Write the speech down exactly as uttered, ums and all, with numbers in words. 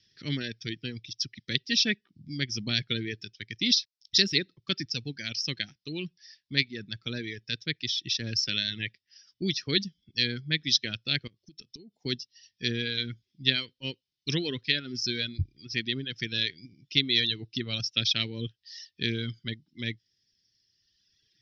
amellett, hogy nagyon kis cuki pettyesek, megzabálják a levéltetveket is, és ezért a katica bogár szagától megijednek a levéltetvek, és, és elszelelnek. Úgyhogy ö, megvizsgálták a kutatók, hogy ö, ugye a rovarok jellemzően azért ilyen mindenféle kémiai anyagok kiválasztásával, ö, meg, meg